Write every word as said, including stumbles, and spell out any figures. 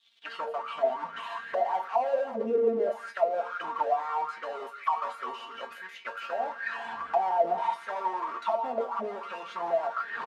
Him. But as all weirdness starts to go out today's conversation infrastructure, um, so talking about communication, uh,